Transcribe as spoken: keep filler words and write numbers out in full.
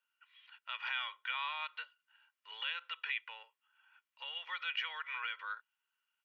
of how God led the people over the Jordan River